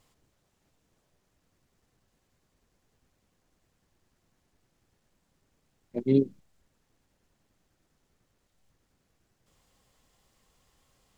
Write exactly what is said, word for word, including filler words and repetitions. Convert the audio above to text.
جميل.